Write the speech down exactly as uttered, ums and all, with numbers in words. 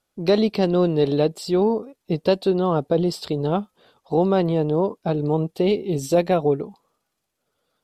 Gallicano nel Lazio est attenant à Palestrina, Romagnano al Monte et Zagarolo.